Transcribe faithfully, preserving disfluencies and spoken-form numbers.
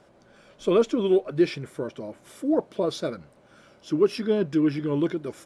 So let's do a little addition first off. four plus seven. So what you're going to do is you're going to look at the